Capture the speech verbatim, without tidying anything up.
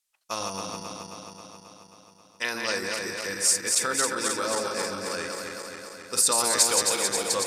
Um, and like it, it's, it turned out really well, and like the song I still like it holds up